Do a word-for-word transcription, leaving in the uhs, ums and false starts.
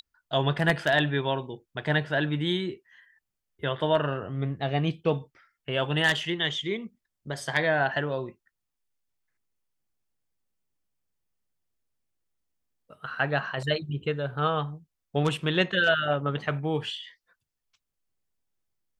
او مكانك في قلبي برضه، مكانك في قلبي دي يعتبر من اغاني التوب. هي اغنيه عشرين عشرين، بس حاجه حلوه قوي. حاجه حزيني كده ها، ومش من اللي انت ما بتحبوش.